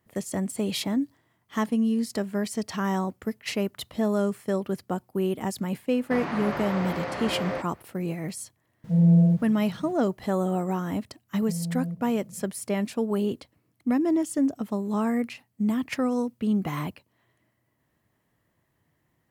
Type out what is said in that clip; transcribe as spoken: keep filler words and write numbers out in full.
the sensation, having used a versatile brick-shaped pillow filled with buckwheat as my favorite yoga and meditation prop for years. When my Hullo pillow arrived, I was struck by its substantial weight, reminiscent of a large, natural beanbag.